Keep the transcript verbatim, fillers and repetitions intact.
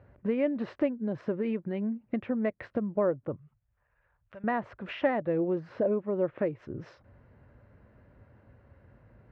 The indistinctness of evening intermixed and blurred them. The mask of shadow was over their faces.